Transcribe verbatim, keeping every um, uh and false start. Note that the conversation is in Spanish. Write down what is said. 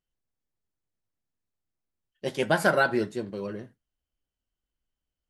Es que pasa rápido el tiempo igual, ¿eh?